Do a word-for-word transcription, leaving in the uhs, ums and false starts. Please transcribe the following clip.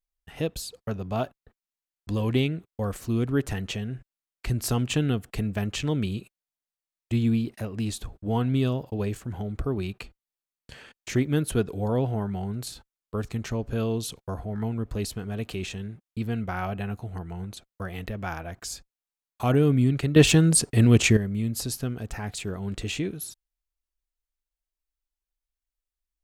hips or the butt, bloating or fluid retention, consumption of conventional meat, do you eat at least one meal away from home per week, treatments with oral hormones, birth control pills or hormone replacement medication, even bioidentical hormones or antibiotics, autoimmune conditions in which your immune system attacks your own tissues,